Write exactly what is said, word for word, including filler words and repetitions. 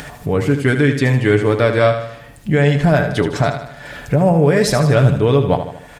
我是绝对坚决说大家愿意看就看。然后我也想起来很多的网